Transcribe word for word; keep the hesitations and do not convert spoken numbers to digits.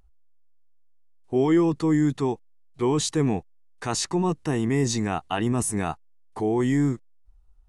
法要というと、どうしてもかしこまったイメージがありますが、こういう